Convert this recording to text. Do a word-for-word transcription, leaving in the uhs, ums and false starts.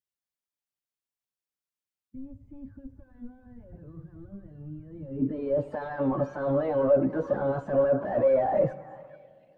Sí, sí, justo vengo de recoger los del nido y ahorita ya están almorzando y en un ratito se van a hacer la tarea.